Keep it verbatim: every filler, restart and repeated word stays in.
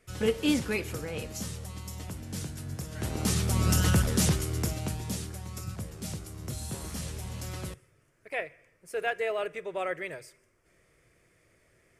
but it is great for raves. Okay, so that day a lot of people bought Arduinos.